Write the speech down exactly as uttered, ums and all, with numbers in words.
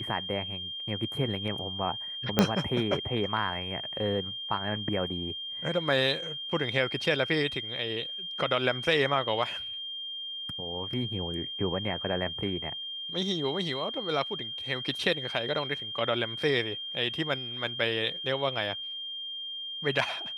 ปีศาจแดงแห่งเฮลคิทเช่นอะไรเงี้ยผมว่าผมแบบว่าเท่เท่มากอะไรเงี้ยเออฟังแล้วมันเบียวดีเอ้ยทำไมพูดถึงเฮลคิทเช่นแล้วพี่ถึงไอ้กอร์ดอนแรมเซ่มากกว่าวะโอ้พี่หิวอยู่อยู่วะเนี่ยก็ดาแรมซี่เนี่ยไม่หิวไม่หิวเอ้าถ้าเวลาพูดถึงเฮลคิทเช่นกับใครก็ต้องนึกถึงกอร์ดอนแรมเซ่สิไอ้ที่มันมันไปเรียกว่าไงอะไม่ได้